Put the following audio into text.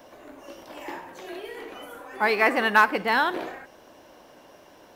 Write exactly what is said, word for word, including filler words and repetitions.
Are you guys gonna knock it down?